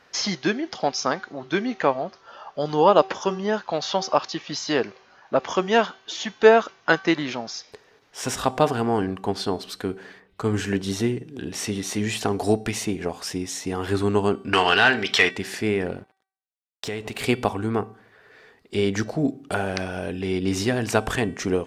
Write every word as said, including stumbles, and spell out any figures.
Si deux mille trente-cinq ou deux mille quarante, on aura la première conscience artificielle, la première super intelligence. Ça sera pas vraiment une conscience, parce que, comme je le disais, c'est c'est juste un gros P C, genre c'est c'est un réseau neuro- neuronal, mais qui a été fait, euh, qui a été créé par l'humain. Et du coup, euh, les, les I A, elles apprennent, tu leur,